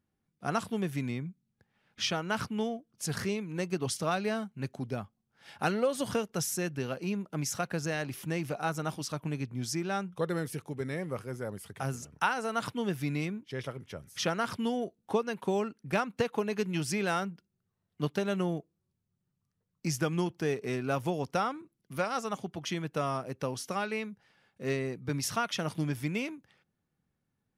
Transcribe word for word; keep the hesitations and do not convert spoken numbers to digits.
אנחנו מבינים שאנחנו צריכים נגד אוסטרליה נקודה. אני לא זוכר את הסדר, האם המשחק הזה היה לפני, ואז אנחנו שחקנו נגד ניו זילנד. קודם הם שיחקו ביניהם, ואחרי זה היה משחקים. אז, אז אנחנו מבינים, שיש לכם צ'אנס. שאנחנו, קודם כל, גם טקו נגד ניו זילנד, נותן לנו הזדמנות אה, אה, לעבור אותם, ואז אנחנו פוגשים את, ה, את האוסטרלים, אה, במשחק שאנחנו מבינים,